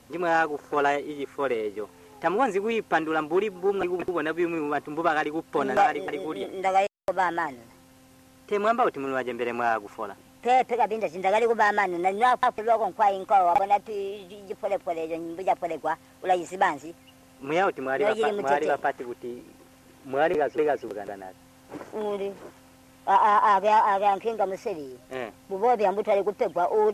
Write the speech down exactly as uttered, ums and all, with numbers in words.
Jimwe kufola iji folejo. Tamuwanzi kuipandula mbuli bumwe kubona bimu batumbu bakali kupona nakali kali kulya. Ndagali kuba amano. Temwamba uti mulu wajembere mwa kufola. Pepe kabinda ndagali kuba amano na nwa kuloko nkwa inko wabona ti jipole polejo mbuja pole kwa ula yisibanzi. Muya uti mwali mwali bapati kuti mwali gasega suganda nati. Uri. A a a a nkinga museri. Eh. Bubobi ambutale kupegwa